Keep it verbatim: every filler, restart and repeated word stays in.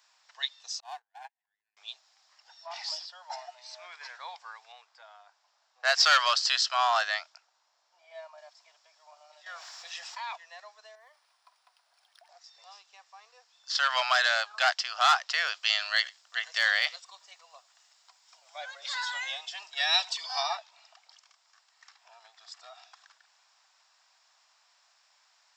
break the solder after, you know what I mean? Lock my servo on the, uh, smoothing it over, it won't, uh... That servo's too small, I think. Yeah, I might have to get a bigger one on it. Is your, is your, your net over there, Aaron? No, you can't find it? Servo might have got too hot, too, it being right right let's there, go, eh? Let's go take a look. Vibrations from the engine. Yeah, too hot. Let me just, uh...